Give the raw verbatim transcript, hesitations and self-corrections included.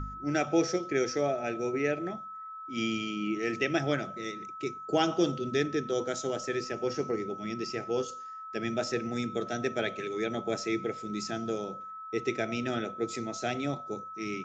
un apoyo, creo yo, al gobierno. Y el tema es, bueno, que, que cuán contundente en todo caso va a ser ese apoyo, porque como bien decías vos, también va a ser muy importante para que el gobierno pueda seguir profundizando este camino en los próximos años y